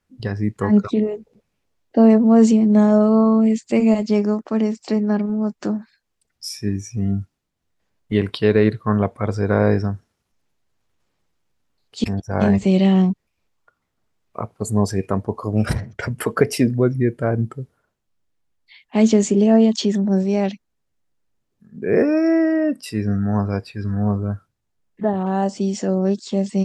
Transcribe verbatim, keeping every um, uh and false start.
Ya sí toca. Tranquilo, todo emocionado este gallego por estrenar moto. Sí, sí. Y él quiere ir con la parcera esa. ¿Quién ¿Quién sabe? será? Ah, pues no sé, tampoco, tampoco chismoseé tanto. Ay, yo sí le voy a chismosear. Eh, chismosa, chismosa. Ah, sí soy, ¿qué hace?